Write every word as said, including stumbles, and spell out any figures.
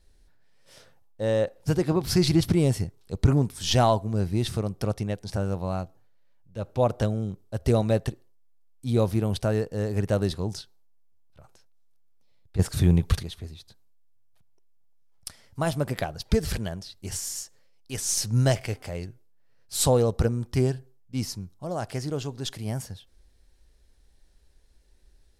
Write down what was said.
Uh, portanto, acabou por ser gira a experiência. Eu pergunto-vos, já alguma vez foram de trotinete no estádio de Alvalade, da porta um até ao metro, e ouviram o estádio a gritar dois golos? Pronto. Penso que fui o único português que fez isto. Mais macacadas. Pedro Fernandes, esse, esse macaqueiro, só ele para me meter, disse-me: olha lá, queres ir ao jogo das crianças?